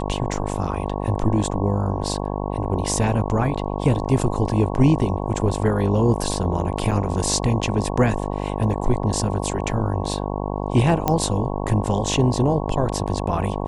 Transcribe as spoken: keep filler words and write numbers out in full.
putrefied and produced worms, and when he sat upright, he had a difficulty of breathing, which was very loathsome on account of the stench of its breath and the quickness of its returns. He had also convulsions in all parts of his body,